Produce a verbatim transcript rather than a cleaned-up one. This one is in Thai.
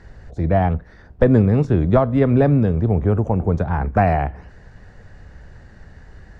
สีแดงเป็นหนึ่งในหนังสือยอดเยี่ยมเล่มหนึ่งที่ผมคิดว่าทุกคนควรจะอ่านแต่